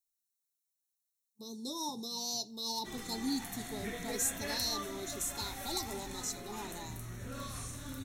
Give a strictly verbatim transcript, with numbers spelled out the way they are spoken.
Ma no, ma è, ma è apocalittico, è un po' estremo, ci sta. Poi la colonna sonora.